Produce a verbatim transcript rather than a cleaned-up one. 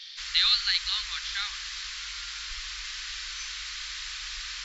They all like long hot showers.